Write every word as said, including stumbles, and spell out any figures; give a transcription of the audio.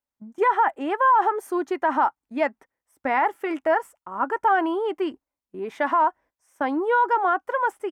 अद्यः एव अहं सूचितः यत् स्पेर् फिल्टर्स् आगतानि इति। एषः संयोगमात्रम् अस्ति।